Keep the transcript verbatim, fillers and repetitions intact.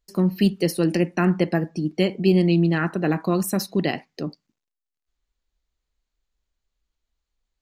sconfitte su altrettante partite, viene eliminata dalla corsa a scudetto.